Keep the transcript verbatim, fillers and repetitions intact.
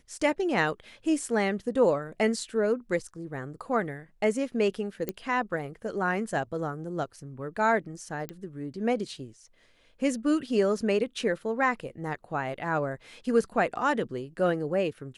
Stepping out, he slammed the door and strode briskly round the corner, as if making for the cab rank that lines up along the Luxembourg Gardens side of the Rue de Médicis. His boot heels made a cheerful racket in that quiet hour. He was quite audibly going away from